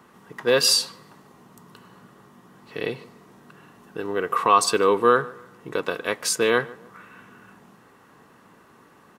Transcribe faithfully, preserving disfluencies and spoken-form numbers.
like this. Okay, and then we're going to cross it over. You got that X there.